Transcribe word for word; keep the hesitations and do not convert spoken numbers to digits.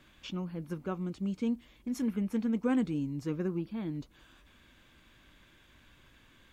National heads of government meeting in Saint Vincent and the Grenadines over the weekend.